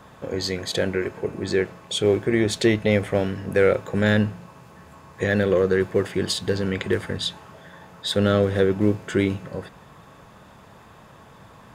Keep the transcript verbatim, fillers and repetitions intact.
using standard report wizard. So you could use state name from the command panel or the report fields, it doesn't make a difference. So now we have a group tree of